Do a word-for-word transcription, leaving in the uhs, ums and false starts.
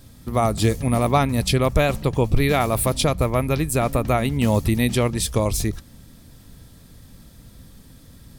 Selvagge, una lavagna a cielo aperto coprirà la facciata vandalizzata da ignoti nei giorni scorsi.